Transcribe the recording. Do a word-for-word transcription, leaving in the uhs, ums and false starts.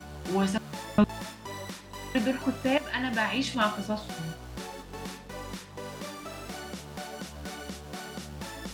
وس دول كتاب أنا باعيش مع قصصهم.